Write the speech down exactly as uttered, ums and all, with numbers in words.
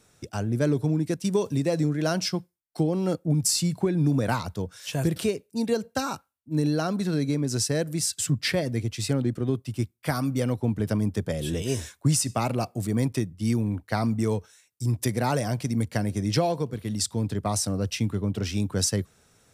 A livello comunicativo l'idea di un rilancio con un sequel numerato, certo. Perché in realtà nell'ambito dei game as a service succede che ci siano dei prodotti che cambiano completamente pelle. Sì. Qui si parla ovviamente di un cambio integrale anche di meccaniche di gioco, perché gli scontri passano da cinque contro cinque a sei